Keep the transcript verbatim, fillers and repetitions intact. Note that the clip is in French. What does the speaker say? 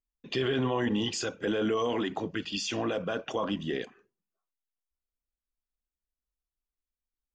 Cet événement unique s'appelle alors les compétitions Labatt Trois-Rivières.